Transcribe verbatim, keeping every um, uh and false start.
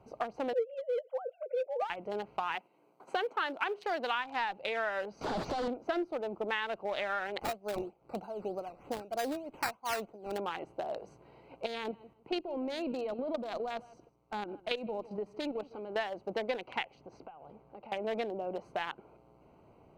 are some of the easiest ones for people to identify. Sometimes, I'm sure that I have errors, some, some sort of grammatical error in every proposal that I send, but I really try hard to minimize those. And people may be a little bit less um, able to distinguish some of those, but they're going to catch the spelling, okay? And they're going to notice that.